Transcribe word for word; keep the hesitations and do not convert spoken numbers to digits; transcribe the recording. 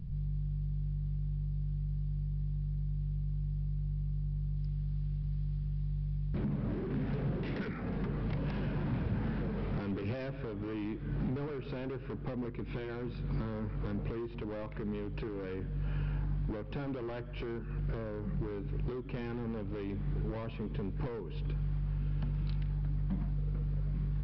On behalf of the Miller Center for Public Affairs, uh, I'm pleased to welcome you to a rotunda lecture uh, with Lou Cannon of the Washington Post.